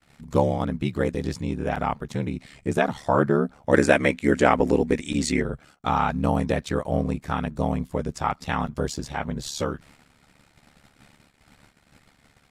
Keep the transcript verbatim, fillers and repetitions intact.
go on and be great. They just needed that opportunity. Is that harder, or does that make your job a little bit easier, uh, knowing that you're only kind of going for the top talent versus having to search?